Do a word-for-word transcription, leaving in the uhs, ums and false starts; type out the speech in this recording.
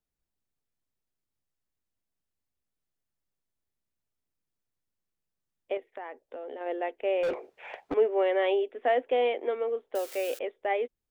Exacto, la verdad que muy buena. Y tú sabes que no me gustó que esta